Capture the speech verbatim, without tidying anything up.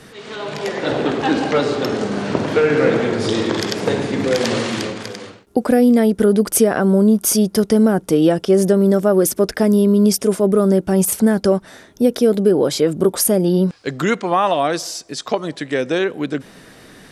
Ukraina i produkcja amunicji to tematy, jakie zdominowały spotkanie ministrów obrony państw NATO, jakie odbyło się w Brukseli.